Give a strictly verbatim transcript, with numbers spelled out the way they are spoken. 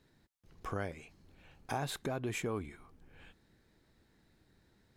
Pray. Ask God to show you.